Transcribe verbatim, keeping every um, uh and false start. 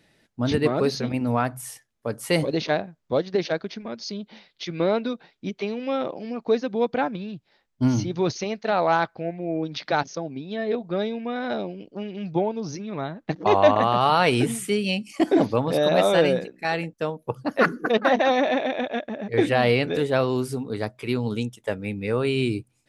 Manda Te mando, depois pra sim. mim no Whats, pode ser? Pode deixar, pode deixar que eu te mando, sim. Te mando e tem uma, uma coisa boa pra mim. Se Hum, você entrar lá como indicação minha, eu ganho uma, um, um um bônusinho lá. ó, aí sim, hein? Vamos É, começar a ué. indicar então, pô. Eu já entro, já uso, eu já crio um link também meu e